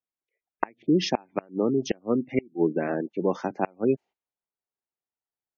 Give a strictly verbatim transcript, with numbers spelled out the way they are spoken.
اکنون شهروندان جهان پی برده‌اند که با خطرهای